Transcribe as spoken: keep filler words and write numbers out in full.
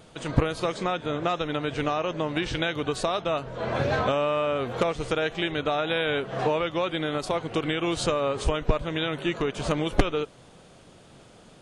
Prvenstvo ako se nadam i na međunarodnom više nego do sada. E, kao što ste rekli, medalje ove godine na svakom turniru sa svojim partnerom Miljanom Kikovićem sam uspeo da